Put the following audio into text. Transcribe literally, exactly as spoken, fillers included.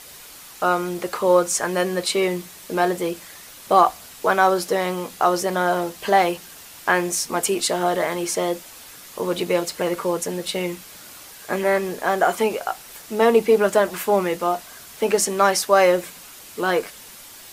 um, the chords and then the tune, the melody. But when I was doing, I was in a play, and my teacher heard it and he said, "Oh, would you be able to play the chords and the tune?" And then, and I think many people have done it before me, but I think it's a nice way of like